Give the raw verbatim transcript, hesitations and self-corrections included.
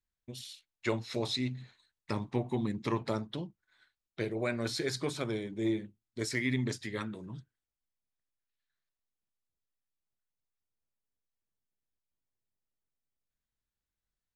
John Fossey tampoco me entró tanto, pero bueno, es, es cosa de, de, de seguir investigando, ¿no?